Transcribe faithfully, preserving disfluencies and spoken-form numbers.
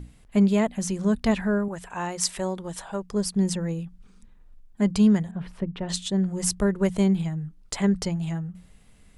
And yet, as he looked at her with eyes filled with hopeless misery, a demon of suggestion whispered within him, tempting him.